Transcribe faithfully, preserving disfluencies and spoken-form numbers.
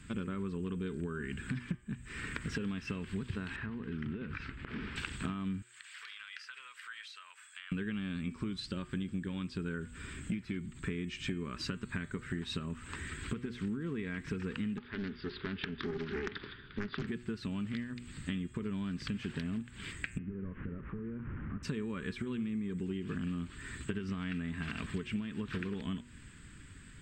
I was a little bit worried. I said to myself, what the hell is this? Um, but you know, you set it up for yourself, and they're going to include stuff, and you can go into their YouTube page to uh, set the pack up for yourself. But this really acts as an independent suspension tool. Once you get this on here, and you put it on and cinch it down, and get it all set up for you, I'll tell you what, it's really made me a believer in the, the design they have, which might look a little un